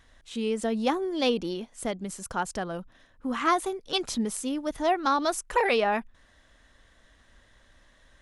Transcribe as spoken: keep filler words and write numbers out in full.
"She is a young lady," said Missus Costello, "who has an intimacy with her mamma's courier."